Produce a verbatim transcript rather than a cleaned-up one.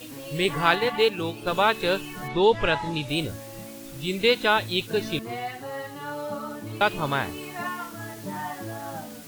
मेघालय दे लोकसभा च दो प्रतिनिधि न, जिंदे चा इक शिमला थमां ऐ।